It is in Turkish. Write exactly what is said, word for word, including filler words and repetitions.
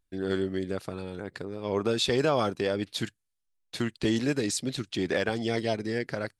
ölümüyle falan alakalı. Orada şey de vardı ya, bir Türk Türk değildi de ismi Türkçeydi. Eren Yager diye karakter